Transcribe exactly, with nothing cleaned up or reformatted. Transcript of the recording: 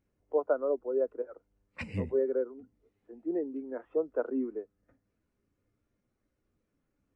posta no lo podía creer, no podía creer, sentí una indignación terrible.